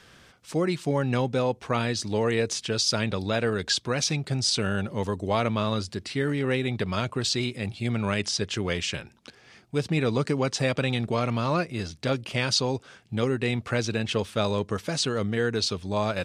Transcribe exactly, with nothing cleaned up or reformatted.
forty-four Nobel Prize laureates just signed a letter expressing concern over Guatemala's deteriorating democracy and human rights situation. With me to look at what's happening in Guatemala is Doug Castle, Notre Dame Presidential Fellow, Professor Emeritus of Law at